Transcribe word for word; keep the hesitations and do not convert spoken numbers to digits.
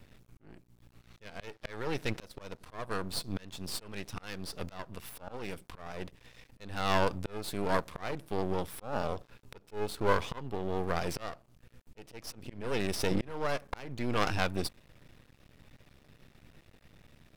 Yeah, I, I really think that's why the Proverbs mention so many times about the folly of pride and how those who are prideful will fall, but those who are humble will rise up. It takes some humility to say, you know what, I do not have this